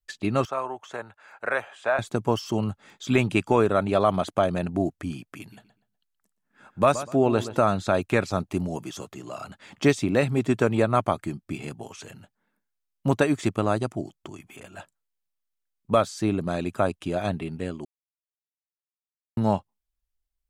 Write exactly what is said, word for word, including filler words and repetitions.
dinosauruksen, reh-säästöpossun, slinkikoiran ja lammaspaimen Bo Peepin. Buzz puolestaan sai kersanttimuovisotilaan, Jessie lehmitytön ja napakymppihevosen. Mutta yksi pelaaja puuttui vielä. Buzz silmäili kaikkia Andyn lelu. Ngo,